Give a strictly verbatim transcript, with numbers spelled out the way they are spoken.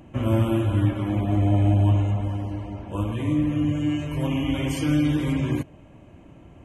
ومن كل شيء